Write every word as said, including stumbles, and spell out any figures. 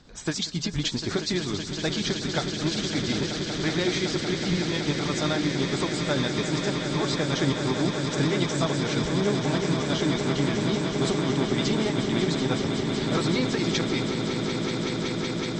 Статический тип личности характеризует такие черты, как генетическая деятельность, проявляющаяся в коллективизме, интернационализме, высокой социальной ответственности, творческое отношение к труду, стремление к самосовершенствованию, гуманизм в отношении с другими людьми, высокую культуру поведения и гибкость недоступности. Разумеется, эти черты